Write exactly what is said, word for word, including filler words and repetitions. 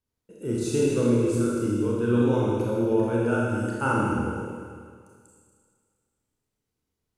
È il centro amministrativo dell'omonima woreda di Ambo.